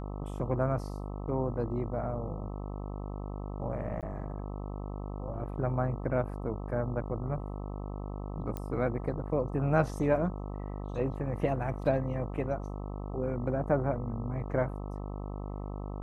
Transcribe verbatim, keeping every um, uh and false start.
الشغلانة السودا دي بقى و... و... وأفلام ماينكرافت والكلام ده كله. بس بعد كده فوقت لنفسي بقى، لقيت إن في ألعاب تانية وكده، وبدأت أزهق من ماينكرافت.